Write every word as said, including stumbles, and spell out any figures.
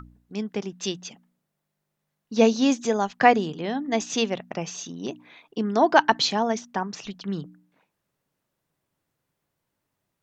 менталитете. Я ездила в Карелию, на север России, и много общалась там с людьми.